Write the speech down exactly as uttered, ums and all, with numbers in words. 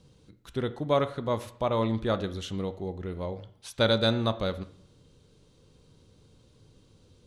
które Kubar chyba w paraolimpiadzie w zeszłym roku ogrywał. Stereden na pewno.